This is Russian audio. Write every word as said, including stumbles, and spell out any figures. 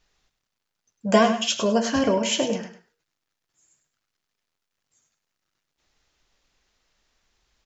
Да, школа хорошая.